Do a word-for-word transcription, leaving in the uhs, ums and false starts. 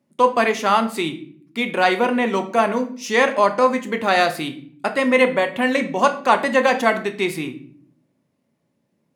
ਤੋਂ ਪਰੇਸ਼ਾਨ ਸੀ ਕਿ ਡਰਾਈਵਰ ਨੇ ਲੋਕਾਂ ਨੂੰ ਸ਼ੇਅਰ ਆਟੋ ਵਿੱਚ ਬਿਠਾਇਆ ਸੀ ਅਤੇ ਮੇਰੇ ਬੈਠਣ ਲਈ ਬਹੁਤ ਘੱਟ ਜਗ੍ਹਾ ਛੱਡ ਦਿੱਤੀ ਸੀ।